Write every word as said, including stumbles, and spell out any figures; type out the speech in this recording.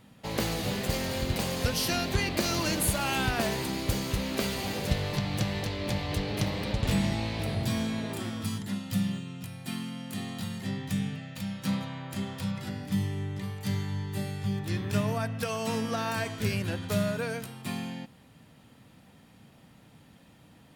The sugary goo inside. You know I don't like peanut butter.